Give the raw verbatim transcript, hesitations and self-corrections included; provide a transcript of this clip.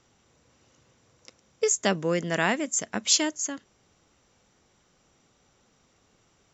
и с тобой нравится общаться